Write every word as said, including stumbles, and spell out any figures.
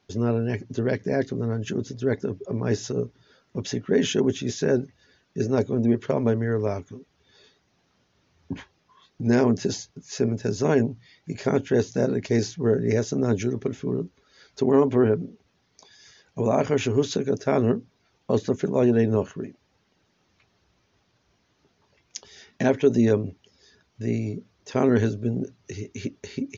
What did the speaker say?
is not a direct act of the non-Jew, it's a direct of a Maisa of Psik Reisha, which he said is not going to be a problem by Mir Lakum. Now in Siman Tezayin, he contrasts that in a case where he has a non-Jew to put food to warm for him. After the um, the Tanner has been he, he,